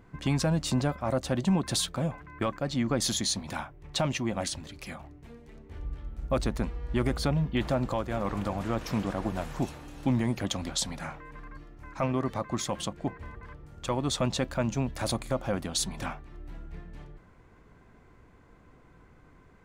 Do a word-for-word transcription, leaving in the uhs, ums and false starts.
빙산을 진작 알아차리지 못했을까요? 몇 가지 이유가 있을 수 있습니다. 잠시 후에 말씀드릴게요. 어쨌든 여객선은 일단 거대한 얼음 덩어리와 충돌하고 난 후 운명이 결정되었습니다. 항로를 바꿀 수 없었고 적어도 선체 칸 중 다섯 개가 파열되었습니다.